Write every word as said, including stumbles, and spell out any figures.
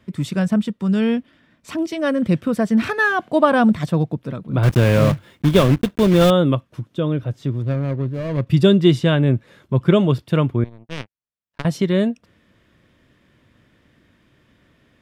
두 시간 삼십 분을 상징하는 대표 사진 하나 꼽아라 하면 다 저거 꼽더라고요. 맞아요. 이게 언뜻 보면 막 국정을 같이 구상하고자 막 비전 제시하는 뭐 그런 모습처럼 보이는데 사실은